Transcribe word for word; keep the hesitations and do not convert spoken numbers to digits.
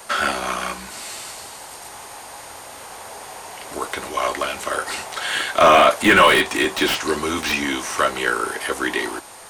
um, work in a wildland fire. Uh, you know, it, it just removes you from your everyday routine.